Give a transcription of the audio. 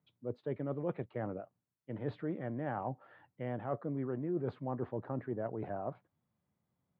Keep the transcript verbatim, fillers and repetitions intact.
let's take another look at Canada in history and now, and how can we renew this wonderful country that we have